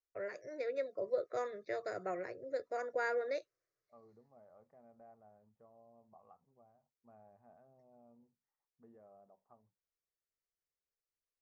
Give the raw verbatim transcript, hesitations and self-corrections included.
Bảo lãnh nếu như mà có vợ con cho cả bảo lãnh vợ con qua luôn đấy. Ừ đúng rồi, ở Canada là cho bảo lãnh qua mà hả bây giờ độc thân.